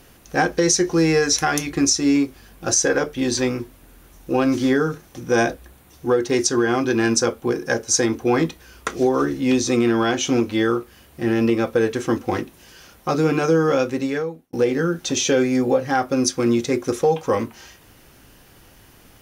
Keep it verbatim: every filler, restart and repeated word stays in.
that basically is how you can see a setup using one gear that rotates around and ends up with at the same point, or using an irrational gear and ending up at a different point. I'll do another uh, video later to show you what happens when you take the fulcrum